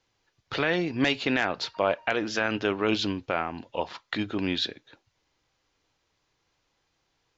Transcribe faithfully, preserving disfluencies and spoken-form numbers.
Play Making Out by Alexander Rosenbaum off Google Music.